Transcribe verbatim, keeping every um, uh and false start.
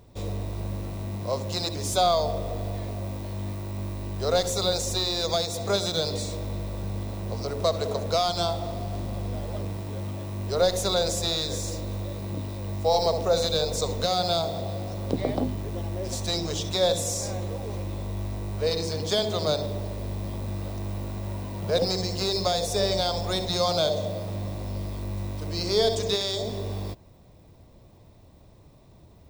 of Guinea-Bissau, Your Excellency, Vice President of the Republic of Ghana, Your Excellencies, former Presidents of Ghana, distinguished guests, ladies and gentlemen, let me begin by saying I'm greatly honored to be here today